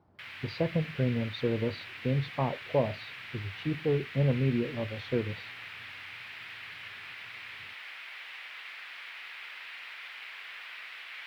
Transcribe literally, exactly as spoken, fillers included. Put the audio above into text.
The second premium service, GameSpot Plus, is a cheaper, intermediate-level service.